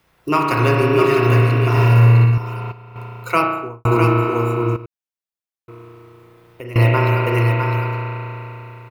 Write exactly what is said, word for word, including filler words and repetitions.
นอกจากเรื่องนี้มีเรื่องอะไรอีกบ้างครอบครัวครอบครัวคุณเป็นยังไงบ้างครับเป็นยังไงบ้างครับ